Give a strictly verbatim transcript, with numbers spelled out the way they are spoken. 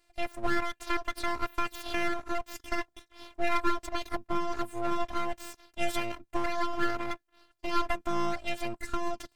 If water temperature affects how oats cook, we are going to make a bowl of rolled oats using boiling water and a bowl using cold